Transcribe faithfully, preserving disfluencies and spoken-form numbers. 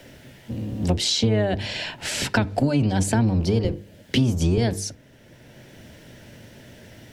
Вообще, в какой на самом деле пиздец